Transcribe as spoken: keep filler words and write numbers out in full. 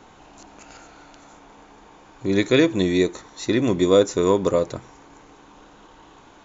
великолепный век селим убивает своего брата